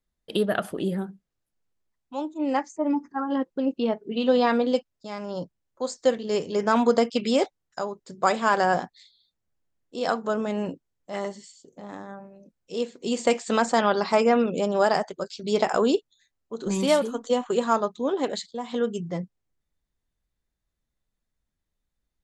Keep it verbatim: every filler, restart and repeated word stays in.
ايه بقى فوقيها؟ ممكن نفس المكتبة اللي هتكوني فيها تقولي له يعمل لك يعني بوستر ل- لدامبو ده كبير، او تطبعيها على ايه اكبر من آه، س- آم، ايه ايه ستة مثلا ولا حاجة، م- يعني ورقة تبقى كبيرة قوي، وتقصيها ماشي. وتحطيها فوقيها على طول، هيبقى شكلها حلو جدا.